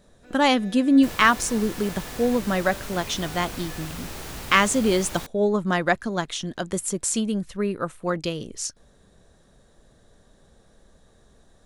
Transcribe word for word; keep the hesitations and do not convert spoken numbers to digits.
But I have given you absolutely the whole of my recollection of that evening, as it is the whole of my recollection of the succeeding three or four days.